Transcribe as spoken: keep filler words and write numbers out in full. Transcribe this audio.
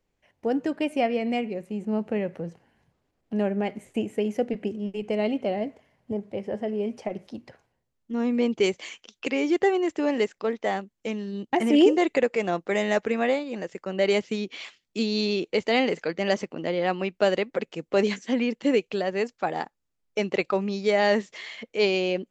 Pon tú que sí había nerviosismo, pero pues normal, sí, se hizo pipí, literal, literal, le empezó a salir el charquito. No inventes. ¿Qué crees? Yo también estuve en la escolta. En, ¿Ah, en el sí? kinder creo que no, pero en la primaria y en la secundaria sí. Y estar en la escolta en la secundaria era muy padre porque podías salirte de clases para, entre comillas, eh,